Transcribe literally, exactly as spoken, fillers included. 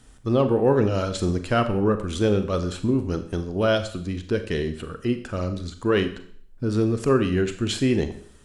The number organized and the capital represented by this movement in the last of these decades are eight times as great as in the thirty years preceding.